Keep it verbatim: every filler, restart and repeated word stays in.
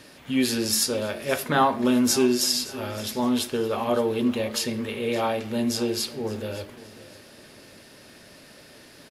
uses uh, F-mount lenses, uh, as long as they're the auto-indexing, the A I lenses or the